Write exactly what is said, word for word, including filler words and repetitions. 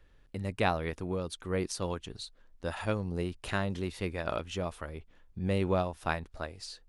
In the gallery of the world's great soldiers, the homely, kindly figure of Joffre may well find place.